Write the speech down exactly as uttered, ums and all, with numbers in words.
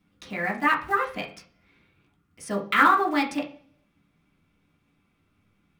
care of that prophet. So Alma went to